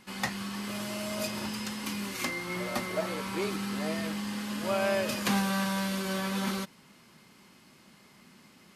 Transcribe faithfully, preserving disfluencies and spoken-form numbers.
Play the beat, man. What?